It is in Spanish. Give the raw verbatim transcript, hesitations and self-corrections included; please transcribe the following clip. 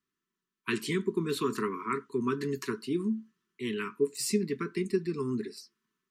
Al tiempo comenzó a trabajar como administrativo en la Oficina de Patentes de Londres.